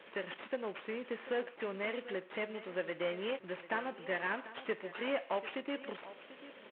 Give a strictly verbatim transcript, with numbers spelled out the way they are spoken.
се разчита на общините с акционери в лечебното заведение да станат гарант, ще покрие общите и